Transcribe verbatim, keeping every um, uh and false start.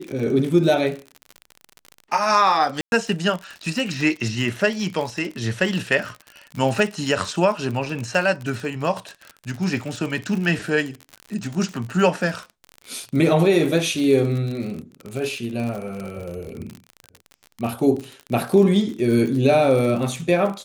euh, au niveau de l'arrêt. Ah, mais ça c'est bien. Tu sais que j'ai, j'y ai failli y penser, j'ai failli le faire. Mais en fait, hier soir, j'ai mangé une salade de feuilles mortes. Du coup, j'ai consommé toutes mes feuilles. Et du coup, je peux plus en faire. Mais en vrai, va chez, euh, va chez là, euh, Marco. Marco, lui, euh, il a euh, un super app